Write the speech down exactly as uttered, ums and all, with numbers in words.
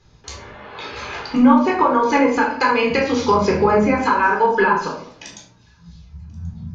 No se conocen exactamente sus consecuencias a largo plazo.